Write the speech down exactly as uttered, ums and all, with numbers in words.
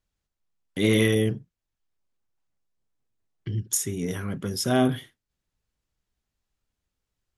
Eh, sí, déjame pensar.